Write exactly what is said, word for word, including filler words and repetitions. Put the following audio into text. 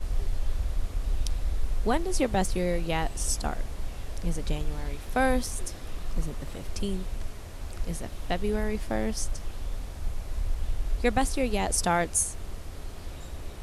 When does your best year yet start? Is it January first? Is it the fifteenth? Is it February first? Your best year yet starts